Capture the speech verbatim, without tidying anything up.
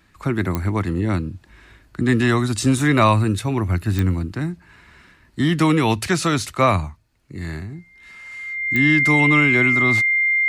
특활비라고 해버리면. 근데 이제 여기서 진술이 나와서 처음으로 밝혀지는 건데 이 돈이 어떻게 써였을까? 예. 이 돈을 예를 들어서